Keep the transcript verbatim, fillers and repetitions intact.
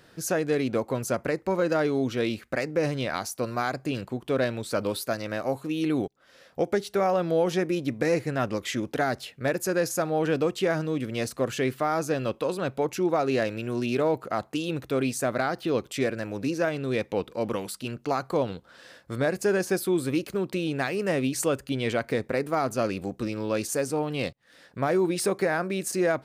Insideri dokonca predpovedajú, že ich predbehne Aston Martin, ku ktorému sa dostaneme o chvíľu. Opäť to ale môže byť beh na dlhšiu trať. Mercedes sa môže dotiahnuť v neskoršej fáze, no to sme počúvali aj minulý rok a tým, ktorý sa vrátil k čiernemu dizajnu, je pod obrovským tlakom. V Mercedese sú zvyknutí na iné výsledky, než aké predvádzali v uplynulej sezóne. Majú vysoké ambície a